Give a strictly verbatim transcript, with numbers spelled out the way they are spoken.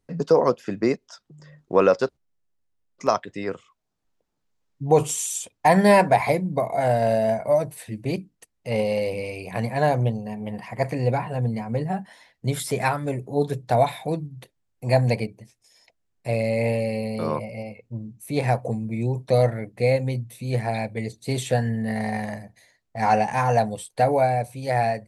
بتقعد في البيت ولا تطلع كتير؟ بص، انا بحب آه، اقعد في البيت. آه، يعني انا من من الحاجات اللي بحلم اني اعملها، نفسي اعمل اوضه توحد جامده جدا. اه. آه، فيها كمبيوتر جامد، فيها بلاي ستيشن آه، على اعلى مستوى، فيها